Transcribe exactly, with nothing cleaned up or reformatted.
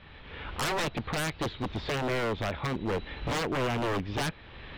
I like to practice with the same arrows I hunt with. That way I know exactly